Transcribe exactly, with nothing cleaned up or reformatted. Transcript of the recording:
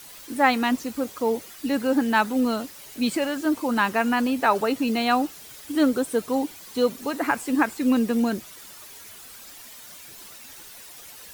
जाय मानसिफोरखौ लोगो होनना बुङो बिसोरो जोंखौ नागारनानै दावबायहैनायाव जों गोसोखौ जोबोद हारसिं हारसिं मोनदोंमोन।